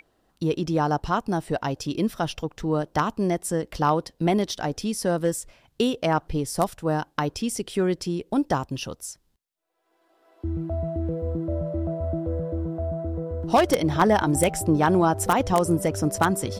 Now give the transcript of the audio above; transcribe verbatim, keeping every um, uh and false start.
Ihr idealer Partner für I T-Infrastruktur, Datennetze, Cloud, Managed I T-Service, E R P-Software, I T-Security und Datenschutz. Heute in Halle am sechsten Januar zweitausendsechsundzwanzig.